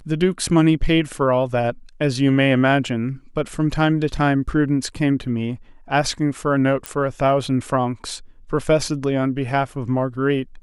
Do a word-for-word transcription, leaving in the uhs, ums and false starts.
The Duke's money paid for all that, as you may imagine, but from time to time Prudence came to me, asking for a note for a thousand francs, professedly on behalf of Marguerite,